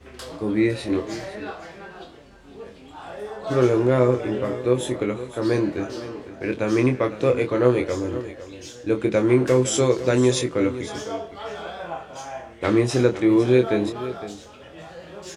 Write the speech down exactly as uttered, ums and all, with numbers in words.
COVID diecinueve prolongado impactó psicológicamente, pero también impactó económicamente, lo que también causó daño psicológico. También se le atribuye tensión